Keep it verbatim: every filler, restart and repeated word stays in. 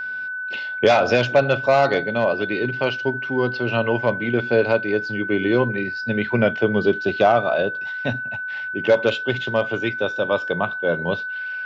Ja, sehr spannende Frage. Genau, also die Infrastruktur zwischen Hannover und Bielefeld hatte jetzt ein Jubiläum, die ist nämlich hundertfünfundsiebzig Jahre alt. Ich glaube, das spricht schon mal für sich, dass da was gemacht werden muss.